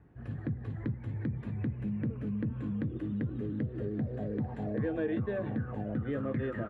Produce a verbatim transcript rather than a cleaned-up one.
Viena rytė, viena daina.